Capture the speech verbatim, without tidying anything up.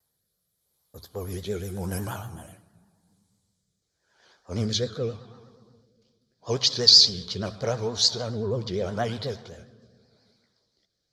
Odpověděli mu, nemáme. On jim řekl, hoďte síť na pravou stranu lodi a najdete.